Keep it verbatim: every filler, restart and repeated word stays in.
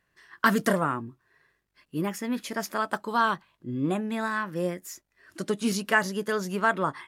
A vytrvám. Jinak se mi včera stala taková nemilá věc. To totiž říká ředitel z divadla.